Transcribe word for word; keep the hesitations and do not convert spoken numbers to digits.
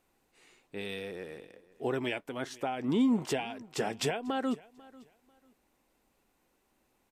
えー、俺もやってました忍者じゃじゃ丸。